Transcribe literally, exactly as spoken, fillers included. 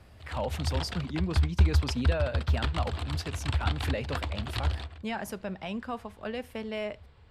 kaufen? Sonst noch irgendwas Wichtiges, was jeder Kärntner auch umsetzen kann, vielleicht auch einfach? Ja, also beim Einkauf auf alle Fälle